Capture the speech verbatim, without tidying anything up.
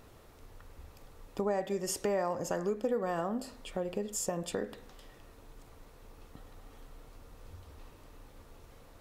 the way I do this bail is I loop it around, try to get it centered.